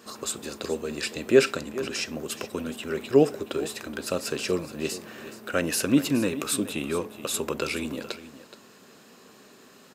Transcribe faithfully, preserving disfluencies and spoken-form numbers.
по сути, здоровая лишняя пешка, они в будущем могут спокойно уйти в рокировку, то есть компенсация черных здесь крайне сомнительная, и по сути ее особо даже и нет.